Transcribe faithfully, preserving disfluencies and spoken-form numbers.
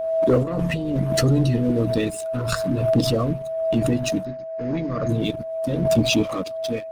Европын төрийн тэргүүнүүдээс анх Наполеон ивэчүүдэд өөрийн орны иргэдтэй тэгшүүрх олгожээ.